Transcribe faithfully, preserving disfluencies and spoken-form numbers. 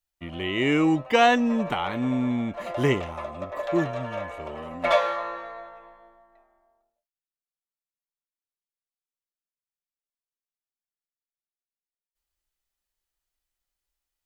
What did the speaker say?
刘肝胆，两昆仑。